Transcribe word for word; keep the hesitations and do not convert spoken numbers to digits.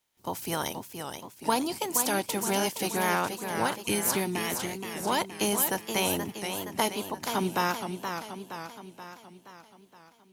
Feeling. feeling. When you can start to really figure out what is your magic, what is the thing that people come back